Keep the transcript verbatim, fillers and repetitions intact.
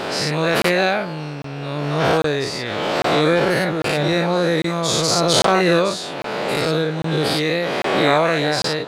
en modernidad no, no puede ser. Yo veo que hemos de irnos a los sólidos que todo el mundo quiere y ahora ya se